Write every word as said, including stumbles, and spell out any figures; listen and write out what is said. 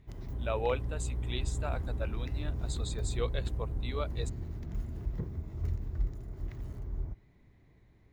La Volta Ciclista a Catalunya, associació esportiva